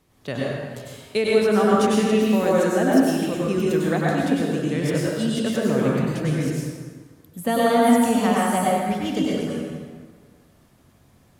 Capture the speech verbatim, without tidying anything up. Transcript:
It was an opportunity for Zelensky to appeal directly to the leaders of each of the Nordic countries. Zelensky has said repeatedly